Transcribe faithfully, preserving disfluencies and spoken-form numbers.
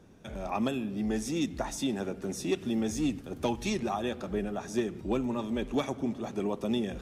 عمل لمزيد تحسين هذا التنسيق، لمزيد توطيد العلاقة بين الأحزاب والمنظمات وحكومة الوحدة الوطنية